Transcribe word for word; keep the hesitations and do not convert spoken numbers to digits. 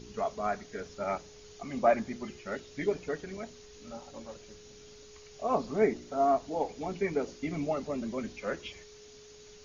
drop by because uh, I'm inviting people to church. Do you go to church anywhere? No, I don't go to church. Oh, great. Uh, well, one thing that's even more important than going to church